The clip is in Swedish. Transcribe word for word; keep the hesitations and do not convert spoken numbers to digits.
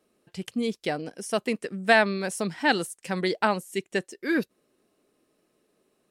tekniken så att inte vem som helst kan bli ansiktet ut.